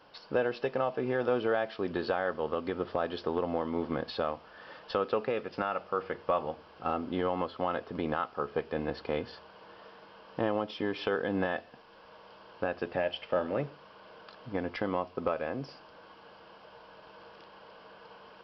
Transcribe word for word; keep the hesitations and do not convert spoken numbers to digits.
that are sticking off of here, those are actually desirable. They'll give the fly just a little more movement. So, so it's okay if it's not a perfect bubble. Um, you almost want it to be not perfect in this case. And once you're certain that that's attached firmly, you're going to trim off the butt ends.